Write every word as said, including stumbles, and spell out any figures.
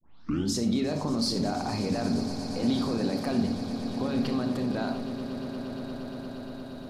Enseguida conocerá a Gerardo, el hijo del alcalde, con el que mantendrá